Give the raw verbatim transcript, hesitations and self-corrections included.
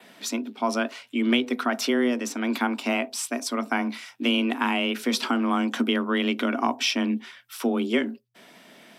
percent deposit, you meet the criteria, there's some income caps, that sort of thing, then a first home loan could be a really good option for you.